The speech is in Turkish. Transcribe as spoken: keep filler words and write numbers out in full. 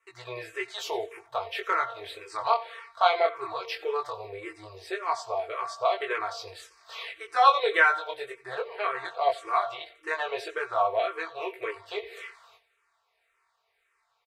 dilinizdeki soğukluktan çıkarabilirsiniz ama kaymaklı mı, çikolatalı mı yediğinizi asla ve asla bilemezsiniz. İddialı mı geldi bu dediklerim? Hayır, asla değil. Denemesi bedava ve unutmayın ki